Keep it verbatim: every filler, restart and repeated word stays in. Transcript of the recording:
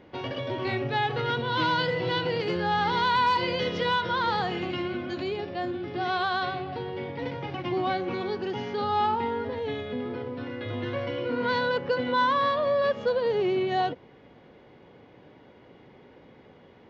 Que en perdo amor na vida jamais devia cantar. Quando regressou ela que mal sabia.